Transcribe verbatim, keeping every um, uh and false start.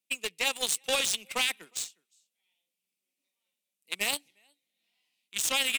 the devil's poison crackers. Amen? He's trying to